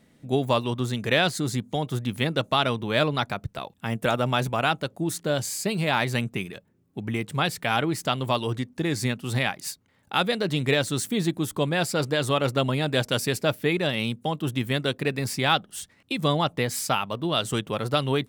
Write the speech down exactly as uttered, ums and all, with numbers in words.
O valor dos ingressos e pontos de venda para o duelo na capital. A entrada mais barata custa cem reais a inteira. O bilhete mais caro está no valor de trezentos reais. A venda de ingressos físicos começa às dez horas da manhã desta sexta-feira em pontos de venda credenciados e vão até sábado às oito horas da noite